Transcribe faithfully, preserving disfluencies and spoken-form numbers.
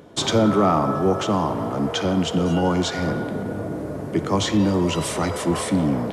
Turned round, walks on, and turns no more his head, because he knows a frightful fiend